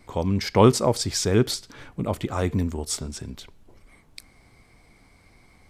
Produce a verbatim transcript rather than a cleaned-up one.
kommen, stolz auf sich selbst und auf die eigenen Wurzeln sind.